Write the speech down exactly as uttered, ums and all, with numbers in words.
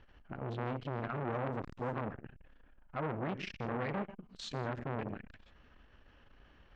I was making now well over four hundred. I would reach Laredo soon after midnight.